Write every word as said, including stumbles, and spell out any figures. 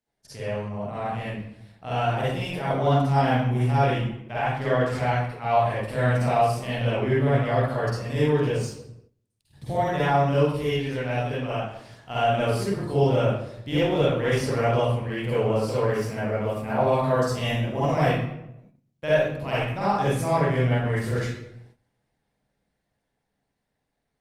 scale and whatnot. And uh, I think at one time we had a backyard track out at Karen's house, and uh, we were running yard carts, and they were just torn down, no cages or nothing, but uh, no, super cool to be able to race the Red Bluff when Rico was still racing that Red Bluff and Outlaw carts. And one of my, that, like, not, it's not a good memory for